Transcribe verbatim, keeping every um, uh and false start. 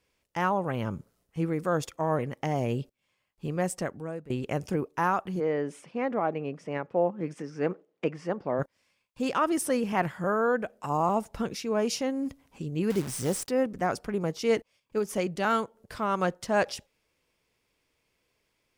Alaram. He reversed R and A. He messed up Roby, and throughout his handwriting example, his exem- exemplar, he obviously had heard of punctuation. He knew it existed, but that was pretty much it. It would say, don't, comma, touch.